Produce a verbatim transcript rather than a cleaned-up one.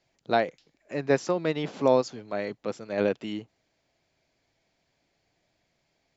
Like, and there's so many flaws with my personality.